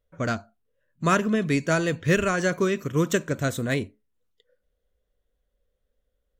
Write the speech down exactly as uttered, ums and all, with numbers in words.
पड़ा। मार्ग में बेताल ने फिर राजा को एक रोचक कथा सुनाई।